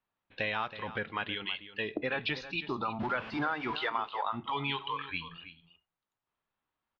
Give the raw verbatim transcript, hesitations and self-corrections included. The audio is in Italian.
teatro per marionette era gestito da un burattinaio chiamato Antonio Torrini.